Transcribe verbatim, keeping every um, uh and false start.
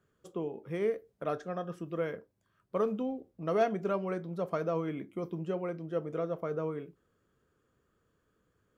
असतो हे राजकारणाचं सूत्र आहे, परंतु नव्या मित्रामुळे तुमचा फायदा होईल किंवा तुमच्यामुळे तुमच्या मित्राचा फायदा होईल